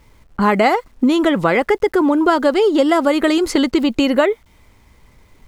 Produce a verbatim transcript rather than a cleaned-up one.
அட, நீங்கள் வழக்கத்துக்கு முன்பாகவே எல்லா வரிகளையும் செலுத்திவிட்டீர்கள்!